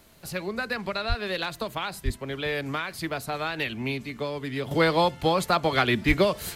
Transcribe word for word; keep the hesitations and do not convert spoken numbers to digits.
Segunda temporada de The Last of Us, disponible en Max y basada en el mítico videojuego post-apocalíptico